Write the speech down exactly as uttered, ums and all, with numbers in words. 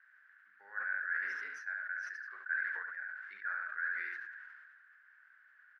Born and raised in San Francisco, California, Egan graduated